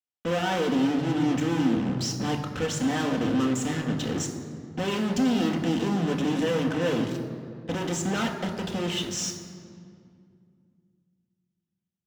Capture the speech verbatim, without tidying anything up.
Variety in human dreams, like personality among savages, may indeed be inwardly very great, but it is not efficacious.